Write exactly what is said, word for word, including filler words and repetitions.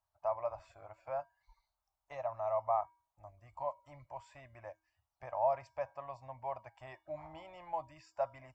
tavola da surf, era una roba, non dico impossibile, però rispetto allo snowboard che un minimo di stabilità